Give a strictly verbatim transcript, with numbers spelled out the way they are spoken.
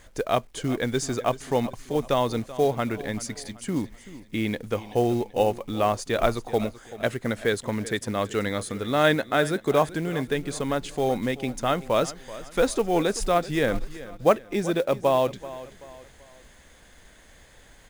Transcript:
to up to, and this is up from four thousand four hundred sixty-two in the whole of last year. Isaac Komo, African Affairs commentator, now joining us on the line. Isaac, good afternoon, and thank you so much for making time for us. First of all, let's start here. What is it about